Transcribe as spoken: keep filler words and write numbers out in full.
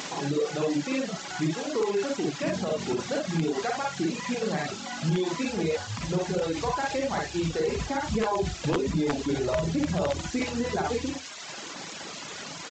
chọn lựa đầu tiên vì chúng tôi có sự kết hợp của rất nhiều các bác sĩ chuyên ngành, nhiều kinh nghiệm, đồng thời có các kế hoạch y tế khác nhau với nhiều quyền lợi thích hợp. Xin liên lạc với chúng